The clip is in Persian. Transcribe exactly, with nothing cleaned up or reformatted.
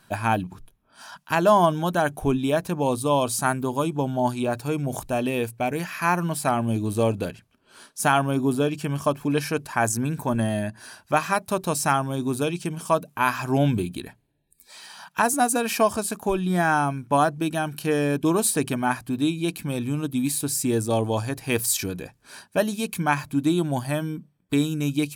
به حل بود. الان ما در کلیت بازار صندوقایی با ماهیت‌های مختلف برای هر نوع سرمایه‌گذار داریم. سرمایه‌گذاری که میخواد پولش رو تضمین کنه و حتی تا سرمایه‌گذاری که میخواد اهرم بگیره. از نظر شاخص کلی هم باید بگم که درسته که محدوده یک میلیون و دویست و سی هزار واحد حفظ شده، ولی یک محدوده مهم بین یک